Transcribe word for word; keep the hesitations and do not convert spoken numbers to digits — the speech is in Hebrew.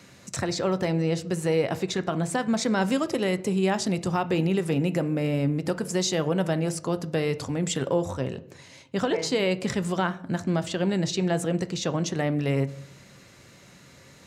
צריכה לשאול אותה אם יש בזה אפיק של פרנסה, ומה שמעביר אותי לתהייה שאני תוהה ביני לביני, גם מתוקף זה שרונה ואני עוסקות בתחומים של אוכל. יכול להיות שכחברה אנחנו מאפשרים לנשים להזרים את הכישרון שלהם